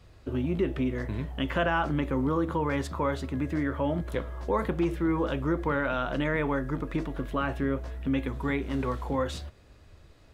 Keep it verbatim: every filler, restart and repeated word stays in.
What you did, Peter, mm-hmm. and cut out and make a really cool race course. It could be through your home, yep. or it could be through a group where uh, an area where a group of people could fly through and make a great indoor course.